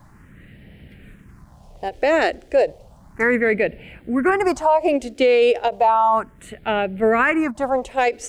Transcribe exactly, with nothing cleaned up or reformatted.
Not bad. Good. Very, very good. We're going to be talking today about a variety of different types